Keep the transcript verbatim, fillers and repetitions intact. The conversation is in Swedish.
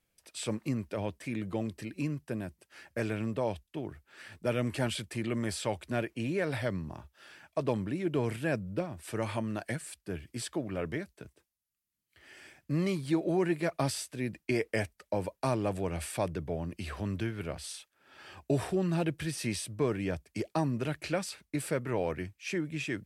som inte har tillgång till internet eller en dator, där de kanske till och med saknar el hemma, ja, de blir ju då rädda för att hamna efter i skolarbetet. Nioåriga Astrid är ett av alla våra fadderbarn i Honduras, och hon hade precis börjat i andra klass i februari tjugo tjugo.